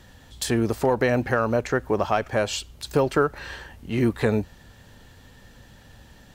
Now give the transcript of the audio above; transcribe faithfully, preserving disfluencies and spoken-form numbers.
to the four-band parametric with a high-pass filter. You can